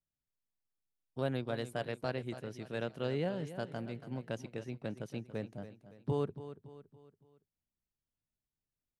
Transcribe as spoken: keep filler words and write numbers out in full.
Bueno, igual está re parejito. Si fuera otro día, está también como casi que cincuenta cincuenta. Por,